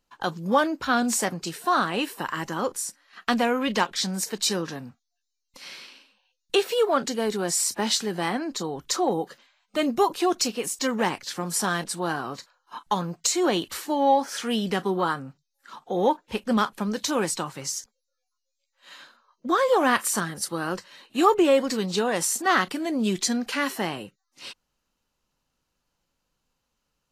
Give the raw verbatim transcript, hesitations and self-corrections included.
of one pound seventy-five for adults, and there are reductions for children. If you want to go to a special event or talk, then book your tickets direct from Science World on two eight four three one one, or pick them up from the tourist office. While you're at Science World, you'll be able to enjoy a snack in the Newton Cafe.